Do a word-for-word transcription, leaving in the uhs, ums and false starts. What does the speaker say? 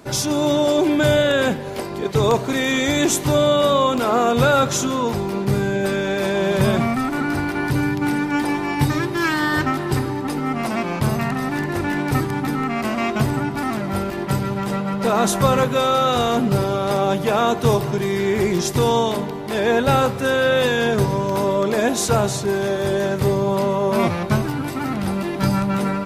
Αλλάξουμε και το Χριστό να αλλάξουμε. Τα σπαργάνα για το Χριστό, έλατε όλες σας εδώ.